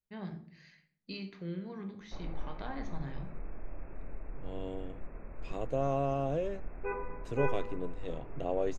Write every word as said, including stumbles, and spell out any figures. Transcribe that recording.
그러면 이 동물은 혹시 바다에 사나요? 어, 바다에 들어가기는 해요. 나와 있,